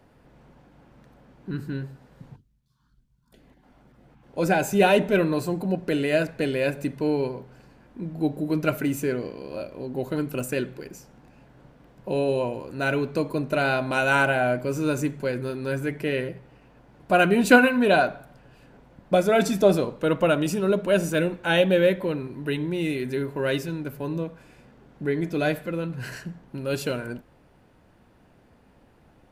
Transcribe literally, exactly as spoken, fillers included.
Ujú. O sea, sí hay, pero no son como peleas, peleas tipo Goku contra Freezer o, o Gohan contra Cell, pues. O Naruto contra Madara, cosas así, pues. No, no es de que... Para mí un shonen, mira, va a sonar chistoso, pero para mí si no le puedes hacer un A M V con Bring Me the Horizon de fondo, Bring Me to Life, perdón, no es shonen.